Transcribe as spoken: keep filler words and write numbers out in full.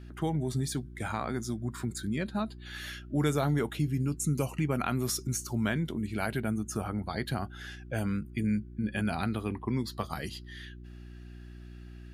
Ton, wo es nicht so, so gut funktioniert hat? Oder sagen wir, okay, wir nutzen doch lieber ein anderes Instrument und ich leite dann sozusagen weiter ähm, in, in einen anderen Gründungsbereich.